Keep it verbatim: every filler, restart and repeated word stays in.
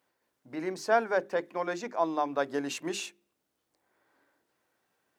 bilimsel ve teknolojik anlamda gelişmiş,